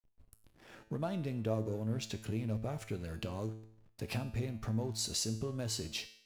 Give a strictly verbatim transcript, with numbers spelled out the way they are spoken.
Reminding dog owners to clean up after their dog, the campaign promotes a simple message: